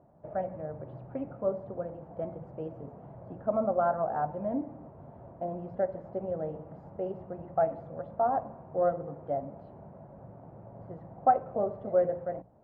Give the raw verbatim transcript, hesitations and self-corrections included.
phrenic nerve, which is pretty close to one of these dented spaces. So you come on the lateral abdomen, and you start to stimulate a space where you find a sore spot or a little dent. This is quite close to where the phrenic